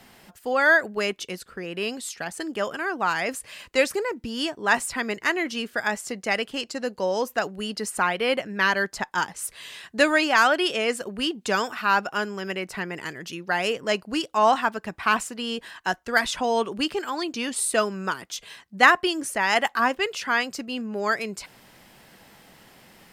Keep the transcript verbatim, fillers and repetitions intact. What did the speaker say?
for, which is creating stress and guilt in our lives, there's going to be less time and energy for us to dedicate to the goals that we decided matter to us. The reality is we don't have unlimited time and energy, right? Like we all have a capacity, a threshold. We can only do so much. That being said, I've been trying to be more intentional